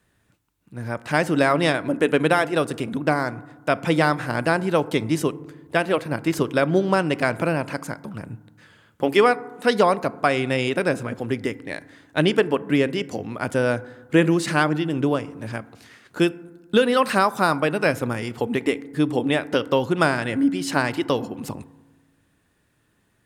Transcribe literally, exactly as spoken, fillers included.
นะครับท้ายสุดแล้วเนี่ยมันเป็นไปไม่ได้ที่เราจะเก่งทุกด้านแต่พยายามหาด้านที่เราเก่งที่สุดด้านที่เราถนัดที่สุดและมุ่งมั่นในการพัฒนาทักษะตรงนั้นผมคิดว่าถ้าย้อนกลับไปในตั้งแต่สมัยผมเด็กๆเนี่ยอันนี้เป็นบทเรียนที่ผมอาจจะเรียนรู้ช้าไปนิดนึงด้วยนะครับคือเรื่องนี้ต้องเท้าความไปตั้งแต่สมัยผมเด็กๆคือผมเนี่ยเติบโตขึ้นมาเนี่ยมีพี่ชายที่โตกว่าผมสอง